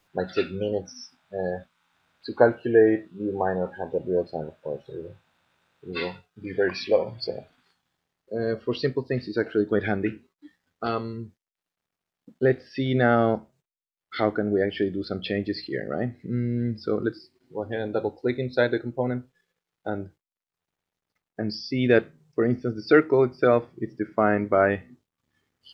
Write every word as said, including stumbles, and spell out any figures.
might take minutes uh, to calculate. You might not have that real time, of course. It will be very slow. So uh, for simple things, it's actually quite handy. Um, let's see now how can we actually do some changes here, right? Mm, so let's go ahead and double click inside the component and and see that, for instance, the circle itself is defined by